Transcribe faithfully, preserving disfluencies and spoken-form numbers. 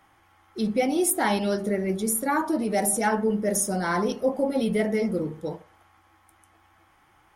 Il pianista ha inoltre registrato diversi album personali o come leader del gruppo.